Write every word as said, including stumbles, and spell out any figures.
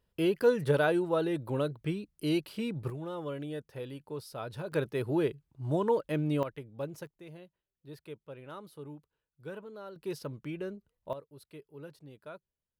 एकल जरायु वाले गुणक भी एक ही भ्रूणावरणीय थैली को साझा करते हुए मोनोएम्नियोटिक बन सकते हैं, जिसके परिणामस्वरूप गर्भनाल के संपीड़न और उसके उलझने का